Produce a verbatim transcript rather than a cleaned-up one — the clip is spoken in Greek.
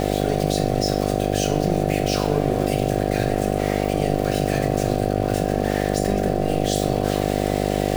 Προέκυψε μέσα από αυτό το επεισόδιο, ποιο σχόλιο έχετε να κάνετε ή αν υπάρχει κάτι που θέλετε να μάθετε, στείλτε mail στο